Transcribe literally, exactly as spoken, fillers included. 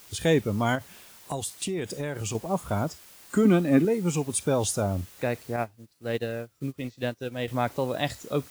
schepen. Maar als Tjeerd ergens op afgaat, kunnen er levens op het spel staan. Kijk, ja, in het verleden genoeg incidenten meegemaakt dat we echt ook